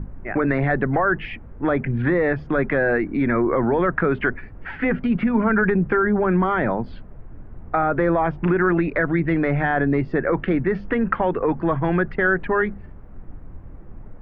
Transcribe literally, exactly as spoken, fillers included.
yeah. when they had to march like this, like a, you know, a roller coaster, five thousand two hundred thirty-one miles. Uh, they lost literally everything they had, and they said, okay, this thing called Oklahoma Territory,